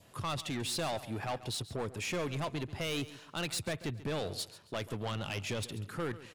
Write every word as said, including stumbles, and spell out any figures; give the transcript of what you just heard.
cost to yourself, you help to support the show, and you help me to pay unexpected bills like the one I just incurred.